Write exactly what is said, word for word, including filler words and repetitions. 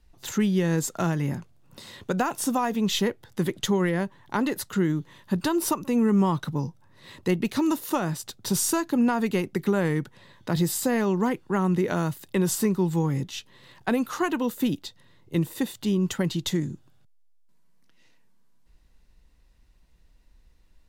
three years earlier. But that surviving ship, the Victoria, and its crew had done something remarkable. They'd become the first to circumnavigate the globe, that is, sail right round the Earth in a single voyage, an incredible feat in fifteen twenty-two.